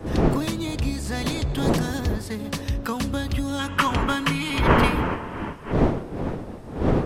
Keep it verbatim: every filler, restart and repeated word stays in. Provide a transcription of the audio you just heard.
Kwenye giza litwangaze, kaumba jua kaumba miti.